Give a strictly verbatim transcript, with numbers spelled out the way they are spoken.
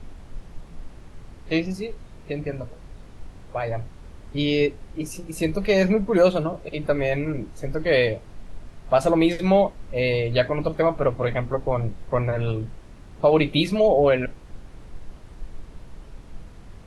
Sí, sí, sí, sí entiendo. Vaya. Y, y, si- y siento que es muy curioso, ¿no? Y también siento que pasa lo mismo eh, ya con otro tema, pero por ejemplo con, con el favoritismo o el